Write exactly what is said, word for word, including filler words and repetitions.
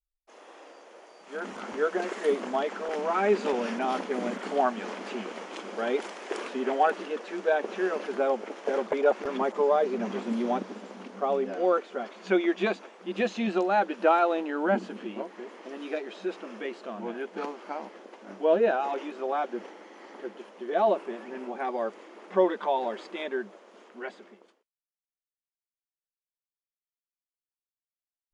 You're, you're going to create mycorrhizal inoculant formula, T, right? So you don't want it to get too bacterial because that'll that'll beat up your mycorrhizae numbers, and you want probably yeah. more extraction. So you're just you just use a lab to dial in your recipe, okay. and then you got your system based on well, that. Will you tell us how? Well, yeah, I'll use the lab to, to develop it, and then we'll have our protocol, our standard recipe.